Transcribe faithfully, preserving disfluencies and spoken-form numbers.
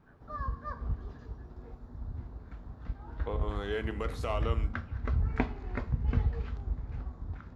آه يعني مرسى علم.